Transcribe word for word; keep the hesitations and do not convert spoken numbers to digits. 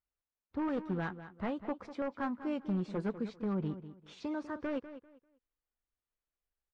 当駅は大国町管区駅に所属しており、岸の里駅